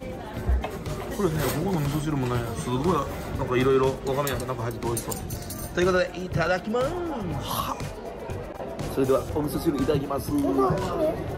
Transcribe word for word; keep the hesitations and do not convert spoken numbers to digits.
これね、ここの味噌汁もね、すごいなんかいろいろわかめがなんか入ってて美味しそう。ということでいただきます。それではお味噌汁いただきます。